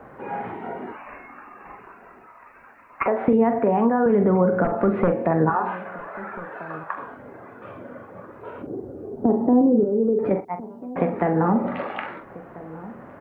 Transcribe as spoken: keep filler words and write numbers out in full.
கடைசியாக தேங்காய் விழுது ஒரு கப்பு சேர்த்தலாம். பட்டாணி வேக வச்ச தண்ணி சேர்த்தலாம்.